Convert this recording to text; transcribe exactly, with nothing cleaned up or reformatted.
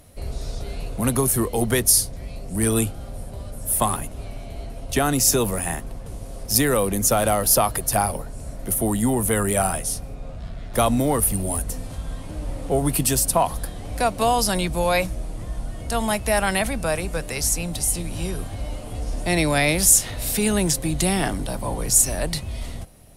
Want to go through obits? Really? Fine. Johnny Silverhand, zeroed inside Arasaka Tower, before your very eyes. Got more if you want. Or we could just talk. Got balls on you, boy. Don't like that on everybody, but they seem to suit you. Anyways, feelings be damned, I've always said.